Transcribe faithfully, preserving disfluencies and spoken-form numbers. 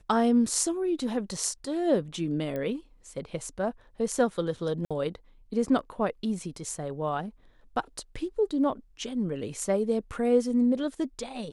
"I'm sorry to have disturbed you, Mary," said Hesper, herself a little annoyed. It is not quite easy to say why, but people do not generally say their prayers in the middle of the day.